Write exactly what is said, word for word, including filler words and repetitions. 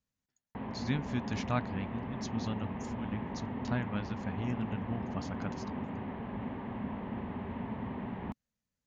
Zudem führt der Starkregen, insbesondere im Frühling, zu teilweise verheerenden Hochwasserkatastrophen.